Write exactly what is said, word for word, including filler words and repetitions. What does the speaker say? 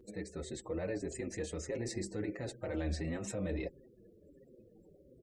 Textos escolares de ciencias sociales e históricas para la enseñanza media.